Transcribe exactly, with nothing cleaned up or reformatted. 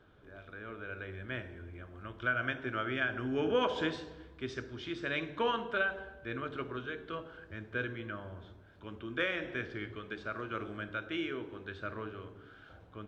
alrededor de la ley de medios, digamos, ¿no? Claramente no había, no hubo voces que se pusiesen en contra de nuestro proyecto en términos contundentes, con desarrollo argumentativo, con desarrollo